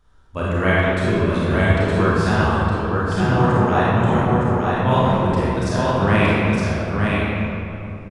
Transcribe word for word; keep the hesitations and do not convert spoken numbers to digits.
But directed to was directed toward south, toward south, north, right, north, north, right. Well, he would take the south, rain, the south, rain.